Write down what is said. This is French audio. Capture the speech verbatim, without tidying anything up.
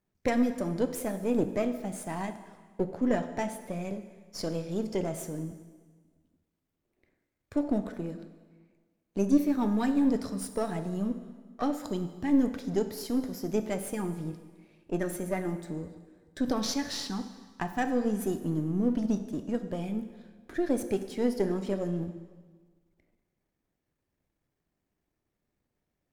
permettant d'observer les belles façades aux couleurs pastel sur les rives de la Saône. Pour conclure, les différents moyens de transport à Lyon offrent une panoplie d'options pour se déplacer en ville et dans ses alentours, tout en cherchant à favoriser une mobilité urbaine plus respectueuse de l'environnement.